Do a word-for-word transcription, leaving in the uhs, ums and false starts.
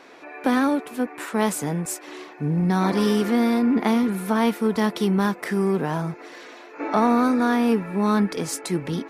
About the presents, not even a waifu dakimakura. All I want is to be